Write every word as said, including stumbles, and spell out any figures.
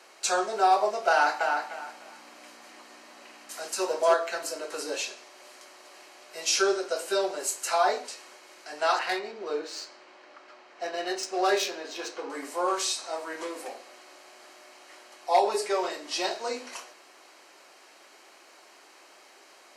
turn the knob on the back, back until the mark comes into position. Ensure that the film is tight and not hanging loose, and then installation is just the reverse of removal. Always go in gently